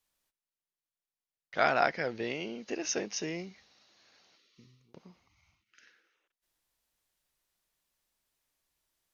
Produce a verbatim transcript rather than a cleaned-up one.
Caraca, bem interessante isso aí, hein?